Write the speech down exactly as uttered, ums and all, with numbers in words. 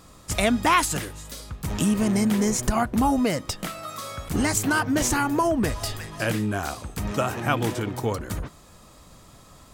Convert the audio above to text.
ambassadors, even in this dark moment. Let's not miss our moment. And now, the Hamilton Corner.